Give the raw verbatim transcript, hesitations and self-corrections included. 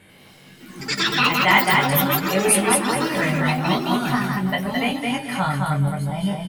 That, that, it was like wondering, right? Only time that the thing had come from the land.